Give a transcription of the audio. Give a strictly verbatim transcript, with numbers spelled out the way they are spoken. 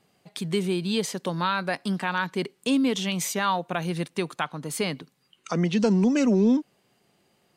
que deveria ser tomada em caráter emergencial para reverter o que está acontecendo? A medida número um